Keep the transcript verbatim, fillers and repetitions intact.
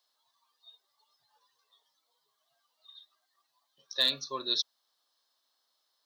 Thanks for this.